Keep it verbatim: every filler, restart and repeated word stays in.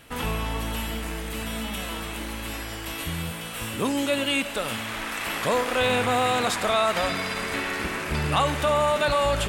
Lunga e diritta correva la strada, l'auto veloce